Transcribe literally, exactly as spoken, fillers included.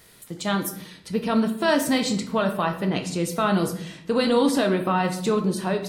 The chance to become the first nation to qualify for next year's finals. The win also revives Jordan's hopes